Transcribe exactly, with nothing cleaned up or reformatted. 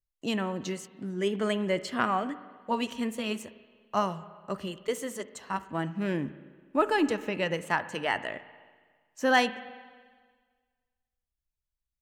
you know, just labeling the child, what we can say is, oh, okay, this is a tough one. Hmm, we're going to figure this out together. So like,